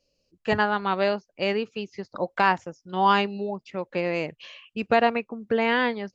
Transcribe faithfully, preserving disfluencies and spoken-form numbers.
que nada más veo edificios o casas, no hay mucho que ver. Y para mi cumpleaños